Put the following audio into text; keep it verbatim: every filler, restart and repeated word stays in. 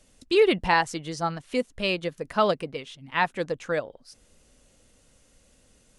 Disputed passage is on the fifth page of the Kullak edition, after the trills.